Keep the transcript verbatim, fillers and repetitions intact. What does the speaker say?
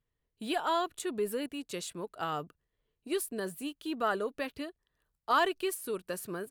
یہِ آب چھُ بذٲتی چشمُک آب یُس نزدیٖکی بالَو پٮ۪ٹھٕ آرٕ کِس صوٗرتس منٛز